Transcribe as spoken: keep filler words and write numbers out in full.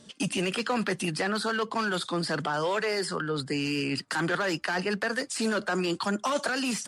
y tiene que competir ya no solo con los conservadores o los de Cambio Radical y el Verde, sino también con otra lista